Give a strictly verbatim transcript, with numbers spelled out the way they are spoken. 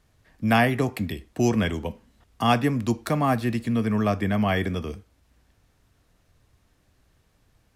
നൈഡോക്കിന്റെ പൂർണ്ണരൂപം. ആദ്യം ദുഃഖമാചരിക്കുന്നതിനുള്ള ദിനമായിരുന്നത്